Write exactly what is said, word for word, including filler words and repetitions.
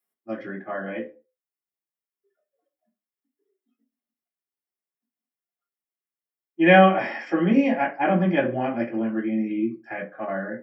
luxury car, right? You know, for me, I, I don't think I'd want like a Lamborghini type car.